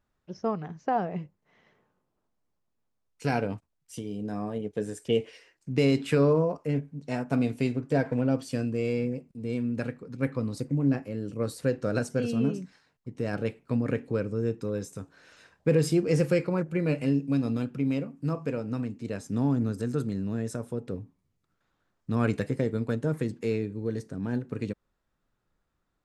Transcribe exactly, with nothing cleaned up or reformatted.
persona, ¿sabes? Claro, sí, no, y pues es que, de hecho, eh, eh, también Facebook te da como la opción de, de, de reco- reconoce como la, el rostro de todas las personas Sí, y te da re- como recuerdo de todo esto. Pero sí, ese fue como el primer, el, bueno, no el primero, no, pero no mentiras, no, no es del dos mil nueve esa foto. No, ahorita que caigo en cuenta, Face- eh, Google está mal porque yo